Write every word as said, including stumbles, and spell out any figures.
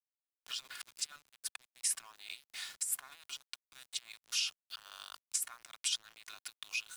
że oficjalnie z jednej stronie stawiam, że to będzie już standard przynajmniej dla tych dużych